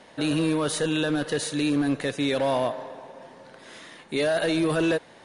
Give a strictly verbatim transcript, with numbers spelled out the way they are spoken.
وسلم تسليما كثيرا. يا أيها الذين